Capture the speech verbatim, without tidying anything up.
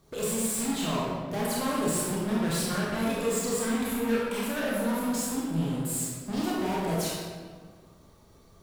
is essential. That's why the Sleep Number Smart Bed is designed for your ever-evolving sleep needs. Need a bed that's